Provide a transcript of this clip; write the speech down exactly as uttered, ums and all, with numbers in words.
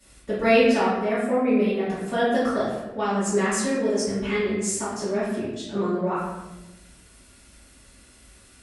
The brave dog therefore remained at the foot of the cliff, while his master with his companions sought a refuge among the rocks.